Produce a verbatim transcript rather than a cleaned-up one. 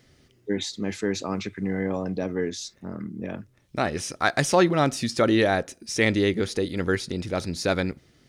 first my first entrepreneurial endeavors. Um, yeah. Nice. I, I saw you went on to study at San Diego State University in two thousand seven.